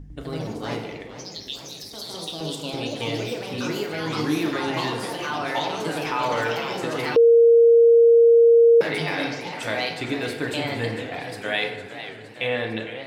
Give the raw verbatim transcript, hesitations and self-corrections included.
The blinking light rearranges all of his power to take that he has, right, to get those thirteen positions he has, right? And